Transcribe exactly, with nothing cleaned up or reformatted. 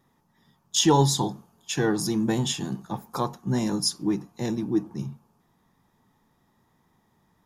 She also shares the invention of cut nails with Eli Whitney.